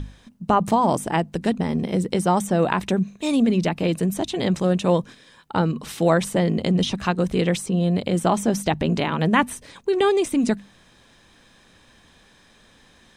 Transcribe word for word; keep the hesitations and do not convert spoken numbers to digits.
Bob Falls at the Goodman is, is also, after many, many decades and such an influential um, force in, in the Chicago theater scene, is also stepping down. And that's – we've known these things are